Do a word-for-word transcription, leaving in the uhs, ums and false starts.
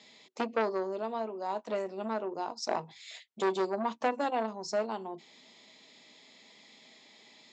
tipo dos de la madrugada, tres de la madrugada, o sea, yo llego más tarde a las once de la noche.